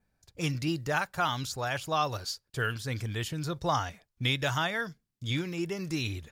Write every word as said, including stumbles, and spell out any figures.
Indeed.com slash lawless. Terms and conditions apply. Need to hire? You need Indeed.